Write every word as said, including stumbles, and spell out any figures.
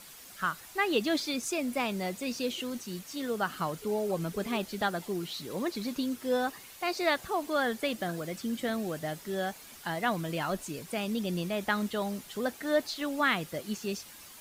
好，那也就是现在呢，这些书籍记录了好多我们不太知道的故事，我们只是听歌，但是呢，透过这本《我的青春我的歌》，呃，让我们了解在那个年代当中，除了歌之外的一些